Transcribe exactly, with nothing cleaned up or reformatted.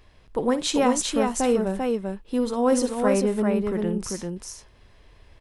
But when she but asked, when she for, asked a favour, for a favour, he was always he was afraid, always of, afraid an of an imprudence.